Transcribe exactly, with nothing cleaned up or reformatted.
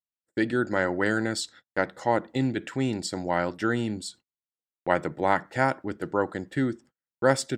Figured my awareness got caught in between some wild dreams. Why the black cat with the broken tooth rested